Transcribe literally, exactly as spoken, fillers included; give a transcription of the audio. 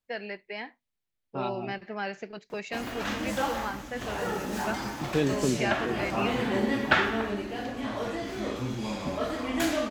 कर लेते हैं। हाँ तो हाँ। मैं तुम्हारे से कुछ क्वेश्चंस पूछूंगी तो तुम आंसर करोगे उनका। तो बिल्कुल क्या तुम बिल्कुल। रेडी हो?